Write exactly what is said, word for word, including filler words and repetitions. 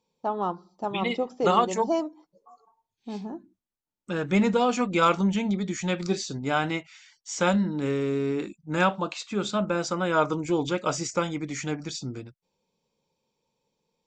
Tamam, tamam. Beni Çok daha sevindim. çok Hem hı hı. e, beni daha çok yardımcın gibi düşünebilirsin. Yani sen e, ne yapmak istiyorsan ben sana yardımcı olacak asistan gibi düşünebilirsin beni.